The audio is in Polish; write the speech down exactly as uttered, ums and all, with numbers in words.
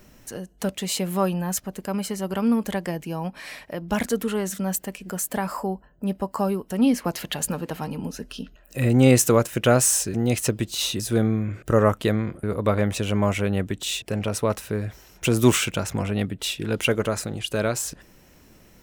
toczy się wojna, spotykamy się z ogromną tragedią. Bardzo dużo jest w nas takiego strachu, niepokoju. To nie jest łatwy czas na wydawanie muzyki. Nie jest to łatwy czas. Nie chcę być złym prorokiem. Obawiam się, że może nie być ten czas łatwy. Przez dłuższy czas może nie być lepszego czasu niż teraz.